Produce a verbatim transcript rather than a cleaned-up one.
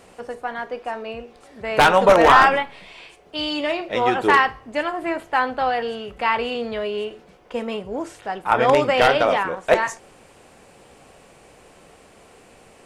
Yo soy fanática mil de Está number one. Y no importa, o sea, yo no sé si es tanto el cariño y que me gusta el flow de ella. O sea,